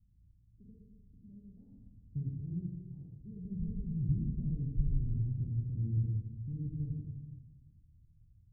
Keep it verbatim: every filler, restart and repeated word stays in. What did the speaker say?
Fantastic. I, you know, there's one thing the Blues Brothers played in an all-time several years. James Brown.